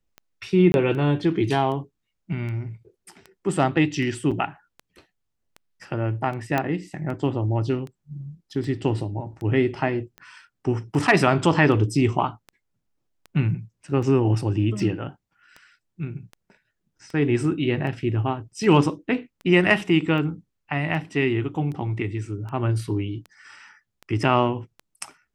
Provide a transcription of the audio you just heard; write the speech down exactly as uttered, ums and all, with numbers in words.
P 的人呢，就比较嗯不喜欢被拘束吧，可能当下诶想要做什么就就去做什么，不会太不不太喜欢做太多的计划。嗯，这个是我所理解的。嗯，所以你是 E N F P 的话，据我说，诶 E N F P 跟 I N F J 有一个共同点，其实他们属于比较